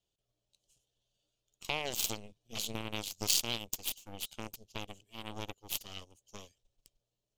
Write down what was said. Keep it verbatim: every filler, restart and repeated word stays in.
Carlson is known as "the scientist" for his contemplative and analytical style of play.